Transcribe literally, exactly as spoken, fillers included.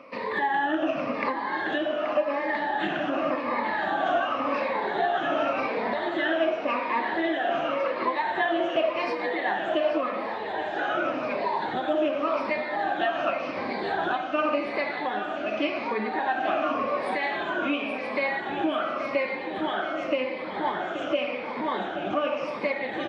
Step one, ok? Faut du faire à droite. Step huit, step one, step one, step one, step one, step